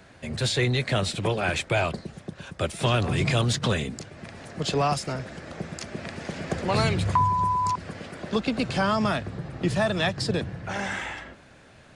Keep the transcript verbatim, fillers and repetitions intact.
To Senior Constable Ash Bowden, but finally comes clean. What's your last name? My name's... Look at your car, mate. You've had an accident.